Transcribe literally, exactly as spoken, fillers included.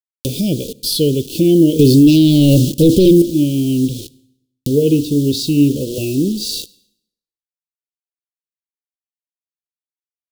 I have it. So the camera is now open and ready to receive a lens.